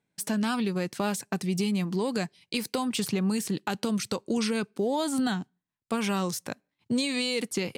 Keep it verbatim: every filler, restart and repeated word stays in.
останавливает вас от ведения блога, и в том числе мысль о том, что уже поздно, пожалуйста, не верьте